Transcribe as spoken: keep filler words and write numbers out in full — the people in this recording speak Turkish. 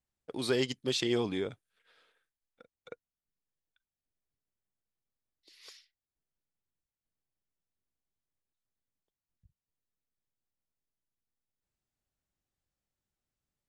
Uzaya gitme şeyi oluyor.